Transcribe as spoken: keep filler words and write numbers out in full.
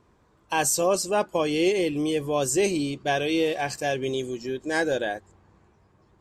اساس و پایهی علمی واضحی برای اختربینی وجود ندارد.